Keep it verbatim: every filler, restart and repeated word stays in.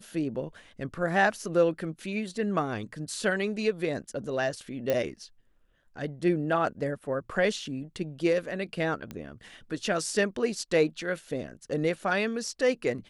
feeble, and perhaps a little confused in mind concerning the events of the last few days. I do not, therefore, press you to give an account of them, but shall simply state your offense, and if I am mistaken,